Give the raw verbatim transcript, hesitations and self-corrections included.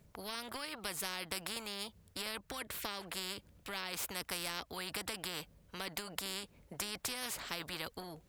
Wangoi ꯕꯖꯥꯔꯗꯒꯤꯅꯤ airport ꯐꯥꯎꯒꯤ ꯄ꯭ꯔꯥꯏꯁꯅ ꯀꯌꯥ ꯑꯣꯏꯒꯗꯒꯦ ꯃꯗꯨꯒꯤ ꯗꯤꯇꯦꯜꯁ ꯍꯥꯏꯕꯤꯔꯛꯎ꯫